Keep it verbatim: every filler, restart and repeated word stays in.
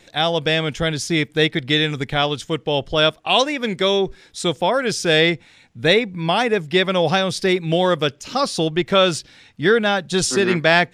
Alabama trying to see if they could get into the college football playoff. I'll even go so far to say they might have given Ohio State more of a tussle because you're not just sitting mm-hmm. back.